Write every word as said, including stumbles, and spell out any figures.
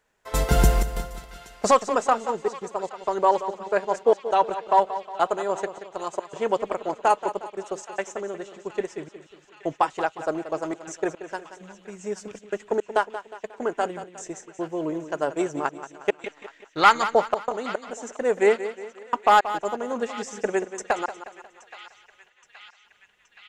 Pessoal, antes de começar, não deixe de visitar nosso portal de balas ponto com, nosso portal principal. Lá também você conta na nossa página, botar para contato, botar para redes sociais. Também não deixe de curtir esse vídeo, compartilhar com os amigos, com as amigas, se inscrever no canal. Se não fez isso, simplesmente comentar. É comentário de vocês que estão evoluindo cada vez mais. Lá no portal também dá para se inscrever na página. Então também não deixe de se inscrever nesse canal.